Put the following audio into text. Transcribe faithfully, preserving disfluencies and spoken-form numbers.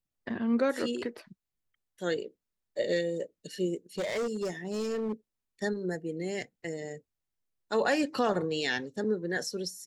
هنجرب في كده. طيب آه، في في أي عام تم بناء آه، أو أي قرن يعني تم بناء سور